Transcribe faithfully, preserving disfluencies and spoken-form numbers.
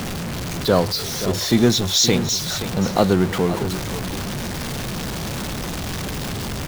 dealt with figures of sense and other rhetorical